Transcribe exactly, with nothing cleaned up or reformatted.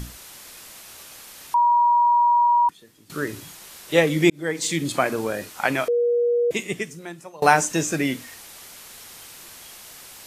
fifty-three. Yeah, you've been great students, by the way. I know it's mental elasticity.